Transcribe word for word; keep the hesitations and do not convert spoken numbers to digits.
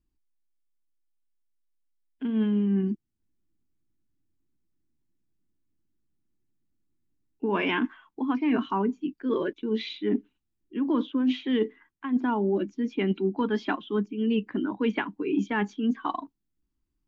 嗯，我呀，我好像有好几个，就是如果说是按照我之前读过的小说经历，可能会想回一下清朝。